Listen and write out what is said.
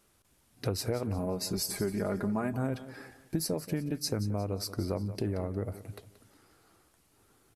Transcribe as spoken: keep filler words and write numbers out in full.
Das Herrenhaus ist für die Allgemeinheit bis auf den Dezember das gesamte Jahr geöffnet.